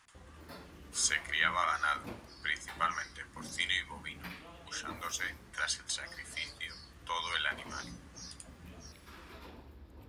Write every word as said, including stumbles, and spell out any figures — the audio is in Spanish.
Se criaba ganado, principalmente porcino y bovino, usándose, tras el sacrificio, todo el animal.